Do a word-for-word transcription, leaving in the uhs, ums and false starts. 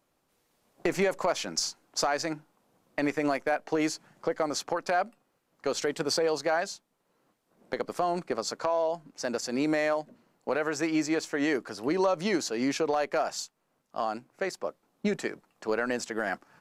If you have questions, sizing, anything like that, please click on the support tab, go straight to the sales guys, pick up the phone, give us a call, send us an email, whatever's the easiest for you, because we love you, so you should like us on Facebook, YouTube, Twitter, and Instagram.